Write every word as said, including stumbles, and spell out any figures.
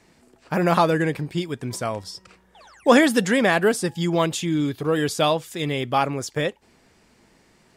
I don't know how they're going to compete with themselves. Well, here's the dream address if you want to throw yourself in a bottomless pit.